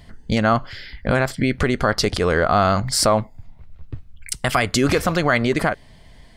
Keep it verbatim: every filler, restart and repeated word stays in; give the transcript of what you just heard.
You know, it would have to be pretty particular. Uh, so if I do get something where I need the kind of